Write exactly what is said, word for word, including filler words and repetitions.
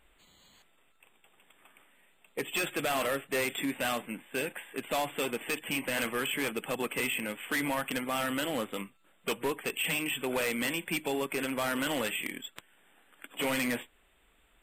It's just about Earth Day two thousand six. It's also the fifteenth anniversary of the publication of Free Market Environmentalism, the book that changed the way many people look at environmental issues. Joining us